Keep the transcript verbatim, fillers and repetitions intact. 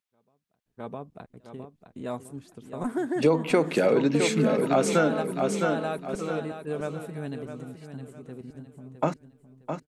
Galiba belki yansımıştır sana. Yok yok ya öyle düşünme. Aslında aslında aslında nasıl güvenebildim işte nasıl gidebildim falan.